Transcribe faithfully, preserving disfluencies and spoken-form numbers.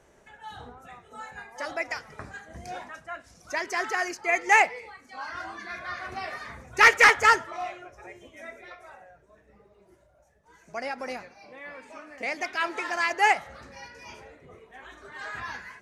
चल बेटा, चल चल चल स्टेज ले, चल चल चल, बढ़िया बढ़िया खेल दे, काउंटिंग कराए दे।